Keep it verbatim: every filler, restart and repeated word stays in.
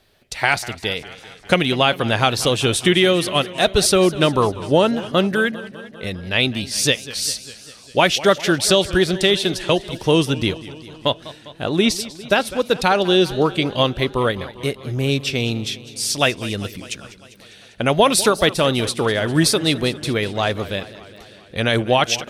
Fantastic day. Coming to you live from the How to Sell Show studios on episode number one hundred ninety-six. Why structured sales presentations help you close the deal. Well, at least that's what the title is working on paper right now. It may change slightly in the future. And I want to start by telling you a story. I recently went to a live event and I watched